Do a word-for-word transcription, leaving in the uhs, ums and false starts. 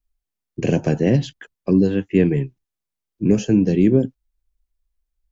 Repetesc el desafiament: no se'n deriva